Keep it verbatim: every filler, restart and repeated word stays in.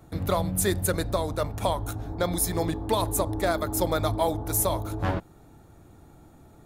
Im Tram sitzen mit all dem Pack, dann muss ich noch meinen Platz abgeben wegen so einem alten Sack.